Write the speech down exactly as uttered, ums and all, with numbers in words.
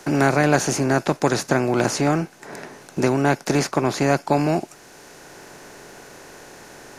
narra el asesinato por estrangulación de una actriz conocida como